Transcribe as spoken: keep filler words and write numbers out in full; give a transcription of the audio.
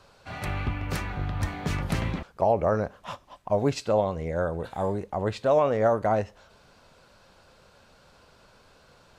God darn it. Are we still on the air? Are we, are we, are we still on the air, guys?